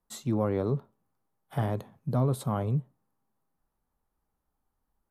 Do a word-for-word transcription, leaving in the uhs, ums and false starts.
U R L, add dollar sign,